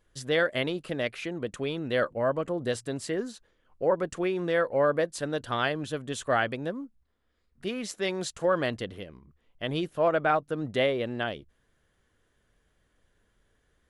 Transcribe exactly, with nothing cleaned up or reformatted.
Is there any connection between their orbital distances, or between their orbits and the times of describing them? These things tormented him, and he thought about them day and night.